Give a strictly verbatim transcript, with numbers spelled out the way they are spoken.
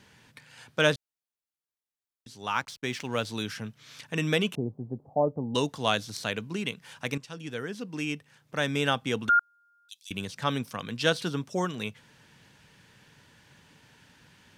But as lack spatial resolution, and in many cases it's hard to localize the site of bleeding. I can tell you there is a bleed, but I may not be able to tell where the bleeding is coming from. And just as importantly,